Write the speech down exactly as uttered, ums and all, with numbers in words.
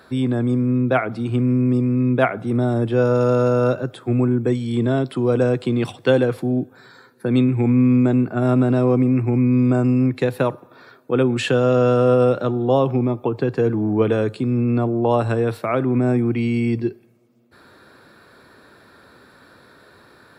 من بعدهم من بعد ما جاءتهم البينات ولكن اختلفوا فمنهم من آمن ومنهم من كفر ولو شاء الله ما اقتتلوا ولكن الله يفعل ما يريد.